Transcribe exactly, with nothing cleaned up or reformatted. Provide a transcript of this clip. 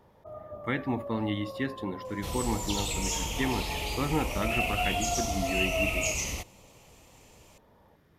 Поэтому вполне естественно, что реформа финансовой системы должна также проходить под ее эгидой.